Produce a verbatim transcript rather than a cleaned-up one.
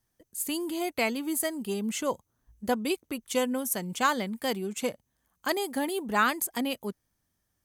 સિંઘે television game show, the big પિક્ચરનું સંચાલન કર્યું છે અને ઘણી બ્રાન્ડ્સ અને ઉત્